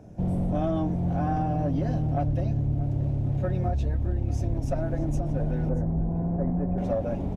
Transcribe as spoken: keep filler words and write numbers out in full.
Um, uh, yeah, I think pretty much every single Saturday and Sunday they're there taking pictures all day.